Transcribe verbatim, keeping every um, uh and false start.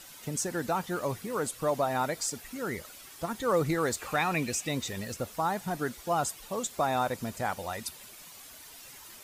consider Doctor Ohhira's probiotics superior. Doctor Ohhira's crowning distinction is the five hundred plus postbiotic metabolites